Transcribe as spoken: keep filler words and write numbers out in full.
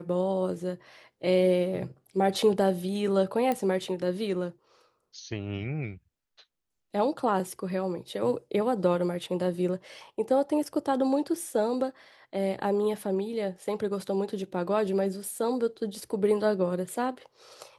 Barbosa, eh, Martinho da Vila. Conhece Martinho da Vila? Sim. É um clássico, realmente. Eu, eu adoro Martinho da Vila. Então eu tenho escutado muito samba. Eh, a minha família sempre gostou muito de pagode, mas o samba eu tô descobrindo agora, sabe?